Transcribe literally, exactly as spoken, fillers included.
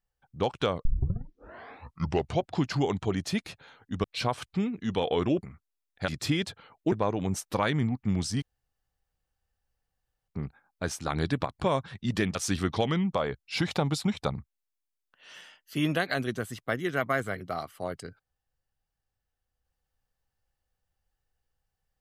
Doktor über Popkultur und Politik, über Schaften, über Europa, Realität und warum uns drei Minuten Musik als lange Debatte. Herzlich willkommen bei Schüchtern bis Nüchtern. Vielen Dank, André, dass ich bei dir dabei sein darf heute.